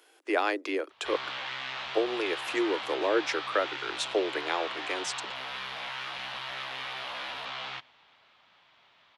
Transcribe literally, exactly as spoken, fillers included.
The idea took only a few of the larger creditors holding out against it.